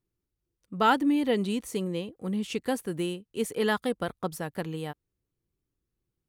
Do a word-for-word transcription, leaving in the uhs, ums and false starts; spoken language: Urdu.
بعد میں رنجیت سنگھ نے انہیں شکست دے اس علاقے پر قبضہ کر لیا ۔